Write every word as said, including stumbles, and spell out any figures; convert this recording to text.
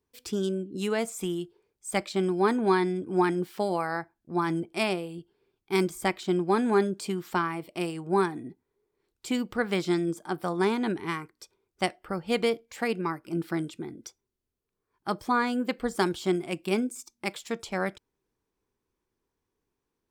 fifteen U S C Section eleven forty-one A and Section eleven twenty-five A one, two provisions of the Lanham Act that prohibit trademark infringement. Applying the presumption against extraterritorial